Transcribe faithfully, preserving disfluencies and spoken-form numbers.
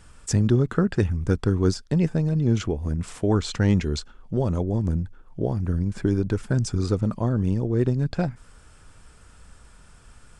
It seemed to occur to him that there was anything unusual in four strangers, one a woman, wandering through the defenses of an army awaiting attack.